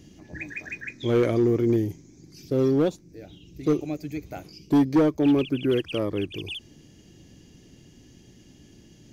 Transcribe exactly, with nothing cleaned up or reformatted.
Lay Alur ini seluas ya, tiga koma tujuh hektar. tiga koma tujuh hektar itu.